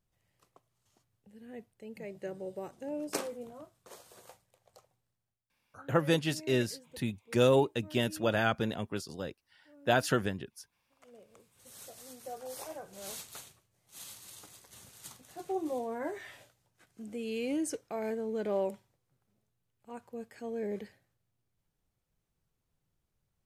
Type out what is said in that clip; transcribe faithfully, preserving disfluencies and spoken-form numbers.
Then I think I double bought those, maybe not. Her vengeance is to go against what happened on Crystal's Lake. That's her vengeance. Maybe something double. I don't know. A couple more. These are the little aqua colored